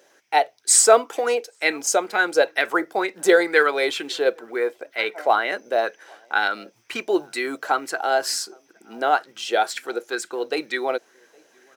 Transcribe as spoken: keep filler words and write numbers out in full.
at some point, and sometimes at every point during their relationship with a client, that um, people do come to us not just for the physical. They do want to